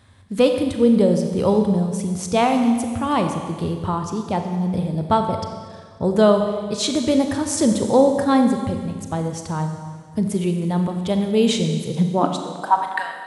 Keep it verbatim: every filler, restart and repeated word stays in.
Vacant windows of the old mill seemed staring in surprise at the gay party gathering in the hill above it, although it should have been accustomed to all kinds of picnics by this time, considering the number of generations it had watched them come and go.